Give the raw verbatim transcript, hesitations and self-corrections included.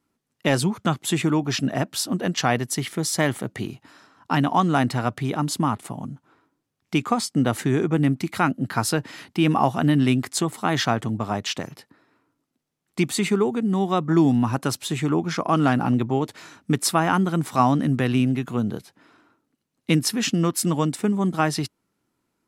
Er sucht nach psychologischen Apps und entscheidet sich für Self-A P, eine Online-Therapie am Smartphone. Die Kosten dafür übernimmt die Krankenkasse, die ihm auch einen Link zur Freischaltung bereitstellt. Die Psychologin Nora Blum hat das psychologische Online-Angebot mit zwei anderen Frauen in Berlin gegründet. Inzwischen nutzen rund fünfunddreißig